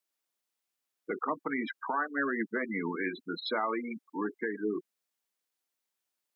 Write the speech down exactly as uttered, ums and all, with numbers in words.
The company's primary venue is the Salle Richelieu.